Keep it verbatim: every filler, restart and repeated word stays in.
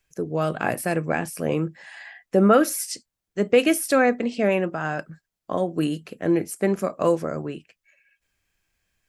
the world outside of wrestling. The most, the biggest story I've been hearing about all week, and it's been for over a week,